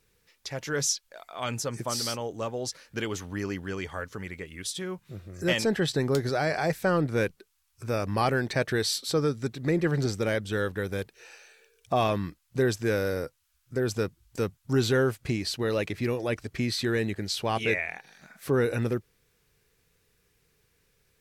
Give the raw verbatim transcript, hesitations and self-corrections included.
Tetris on some it's, fundamental levels that it was really, really hard for me to get used to. Mm-hmm. That's and, interesting, because I, I found that the modern Tetris, so the, the main differences that I observed are that um, there's the there's the the reserve piece where, like, if you don't like the piece you're in, you can swap yeah. it for another